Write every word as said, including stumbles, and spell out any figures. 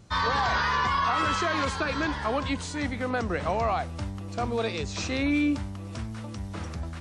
Right. I'm going to show you a statement. I want you to see if you can remember it. All right. Tell me what it is. She...